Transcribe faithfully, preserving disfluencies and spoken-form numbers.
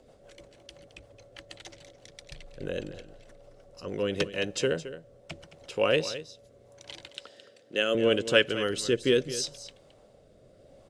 And then I'm going to hit enter twice. Now I'm going to type in my recipients.